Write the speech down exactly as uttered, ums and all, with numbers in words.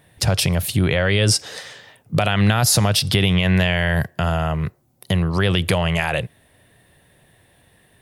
touching a few areas, but I'm not so much getting in there um, and really going at it.